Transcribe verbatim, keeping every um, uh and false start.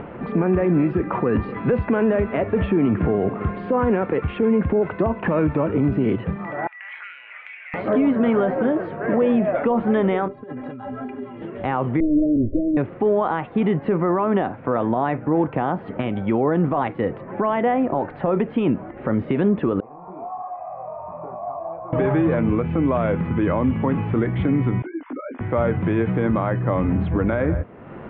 Monday Music Quiz. This Monday at the Tuning Fork. Sign up at tuning fork dot co dot n z. Excuse me, listeners, we've got an announcement to make. Our very own four are headed to Verona for a live broadcast, and you're invited. Friday, October tenth, from seven to eleven. Bevy and listen live to the on-point selections of five B F M icons. Renee?